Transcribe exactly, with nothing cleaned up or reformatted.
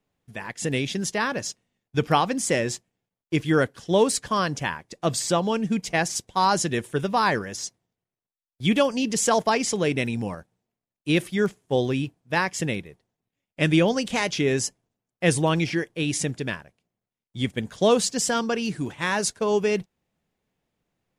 vaccination status. The province says if you're a close contact of someone who tests positive for the virus, you don't need to self-isolate anymore if you're fully vaccinated. And the only catch is as long as you're asymptomatic. You've been close to somebody who has COVID,